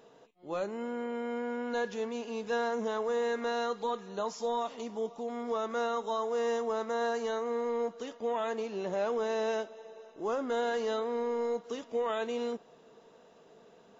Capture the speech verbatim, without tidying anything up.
وَالنَّجْمِ إِذَا هَوَىٰ مَا ضَلَّ صَاحِبُكُمْ وَمَا غَوَىٰ وَمَا يَنطِقُ عَنِ الْهَوَىٰ وَمَا يَنطِقُ عَنِ الْهَوَىٰ